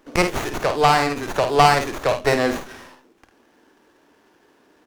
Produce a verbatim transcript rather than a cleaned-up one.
gifts, it's got lines, it's got lives, it's got dinners.